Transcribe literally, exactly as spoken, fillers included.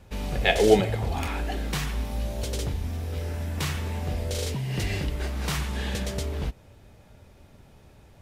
Yeah, we'll make a lot.